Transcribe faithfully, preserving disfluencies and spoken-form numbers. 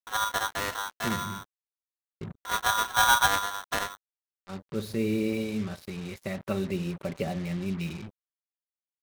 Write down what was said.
Mhm. Aku sih masih settle di kerjaan yang ini.